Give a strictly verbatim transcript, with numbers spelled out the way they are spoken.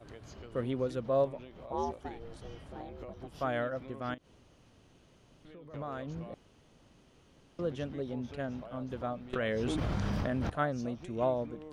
For he was above all fires, the fire of divine mind, diligently intent on devout prayers, and kindly to all that